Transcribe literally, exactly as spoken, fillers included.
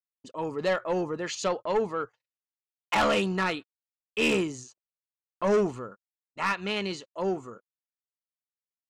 It's over. They're over. They're so over. L A Knight is over. That man is over.